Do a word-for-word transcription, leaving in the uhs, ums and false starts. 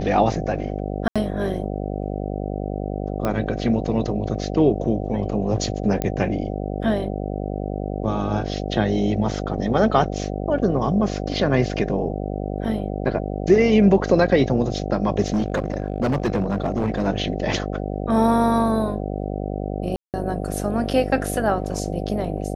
で合わせたり、はいはい。とかなんか地元の友達と高校の友達つなげたりはい。はしちゃいますかね。まあなんか集まるのあんま好きじゃないですけど、はい。なんか全員僕と仲いい友達だったらまあ別にいっかみたいな。黙っててもなんかどうにかなるしみたいな。ああ。えー、なんかその計画すら私できないです。